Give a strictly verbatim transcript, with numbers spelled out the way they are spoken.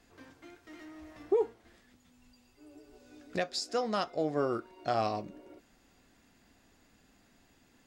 Whew. Yep, still not over... Um,